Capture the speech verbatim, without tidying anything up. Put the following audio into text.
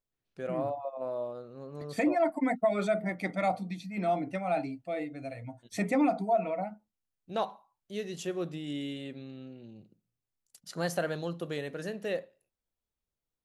Mm. Però non, non lo so. Segnala come cosa perché però tu dici di no, mettiamola lì, poi vedremo. Sentiamola tu allora. No, io dicevo di... mh, secondo me starebbe molto bene. Presente